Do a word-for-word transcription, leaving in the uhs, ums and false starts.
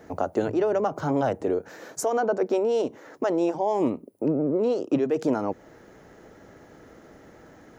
のかっていうのをいろいろまあ考えてる。そうなった時に、まあ、日本にいるべきなのか